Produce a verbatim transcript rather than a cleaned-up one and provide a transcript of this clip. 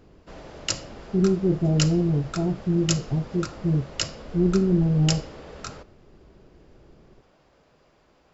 It is a dynamic, fast-moving, active prince, moving among all